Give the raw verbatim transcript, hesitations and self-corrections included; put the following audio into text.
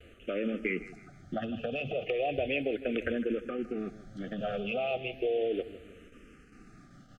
Sabemos que las diferencias se dan también porque son diferentes los autos, los aerodinámicos, los